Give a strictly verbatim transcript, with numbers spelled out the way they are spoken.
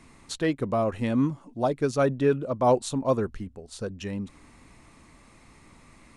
Mistake about him, like as I did about some other people, said James.